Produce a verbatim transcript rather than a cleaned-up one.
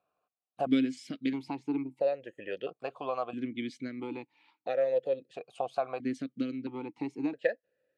Ha, böyle sa benim saçlarım falan dökülüyordu. Ne kullanabilirim gibisinden böyle arama motor şey, sosyal medya hesaplarında böyle test ederken